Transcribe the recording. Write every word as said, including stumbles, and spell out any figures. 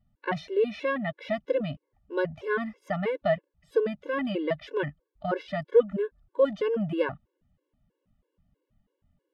अश्लेषा नक्षत्र में मध्याह्न समय पर सुमित्रा ने लक्ष्मण और शत्रुघ्न को जन्म दिया।